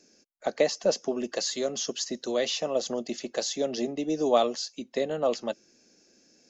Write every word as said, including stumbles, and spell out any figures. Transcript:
Aquestes publicacions substitueixen les notificacions individuals i tenen els mateixos